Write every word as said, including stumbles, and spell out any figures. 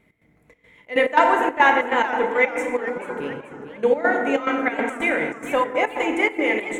And if that wasn't bad enough, the brakes weren't working, nor the on-ground steering. So if they did manage